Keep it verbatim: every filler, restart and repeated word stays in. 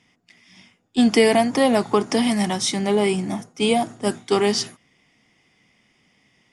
Integrante de la cuarta generación de la dinastía de actores Wachowski.